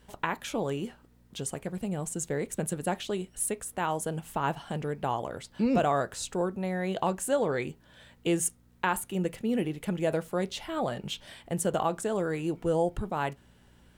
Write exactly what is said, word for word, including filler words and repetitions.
actually, just like everything else, is very expensive. It's actually six thousand five hundred dollars. Mm. But our extraordinary auxiliary is asking the community to come together for a challenge. And so the auxiliary will provide